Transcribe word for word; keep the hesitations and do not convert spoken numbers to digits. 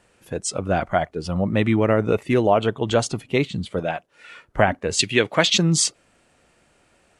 benefits of that practice, and what maybe what are the theological justifications for that practice. If you have questions